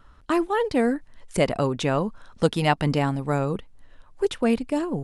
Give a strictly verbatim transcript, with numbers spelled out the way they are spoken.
"I wonder," said Ojo, looking up and down the road, "which way to go."